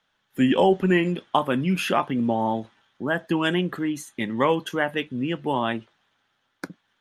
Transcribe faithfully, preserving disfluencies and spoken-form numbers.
The opening of a new shopping mall led to an increase in road traffic nearby.